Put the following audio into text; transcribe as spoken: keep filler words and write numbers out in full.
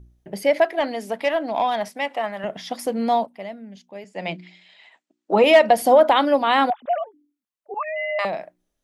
بس هي فاكرة من الذاكرة إنه آه أنا سمعت عن الر الشخص ده إن هو كلام مش كويس زمان، وهي بس هو تعامله معاها محترم. آآ